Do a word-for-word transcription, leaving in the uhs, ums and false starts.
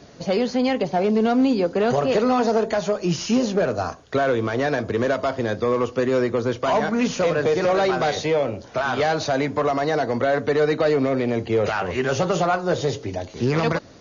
Si hay un señor que está viendo un ovni, yo creo ¿Por que... ¿Por qué no vas a hacer caso? Y si es verdad. Claro, y mañana en primera página de todos los periódicos de España ovni sobre empezó el cielo la invasión. Claro. Y al salir por la mañana a comprar el periódico hay un ovni en el kiosco. Claro, y nosotros hablando de Shakespeare aquí. Y el hombre...